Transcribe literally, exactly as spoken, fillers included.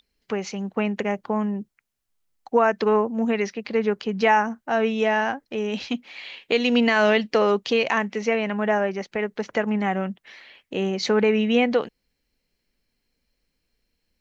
pues se encuentra con cuatro mujeres que creyó que ya había eh, eliminado del todo, que antes se había enamorado de ellas, pero pues terminaron eh, sobreviviendo.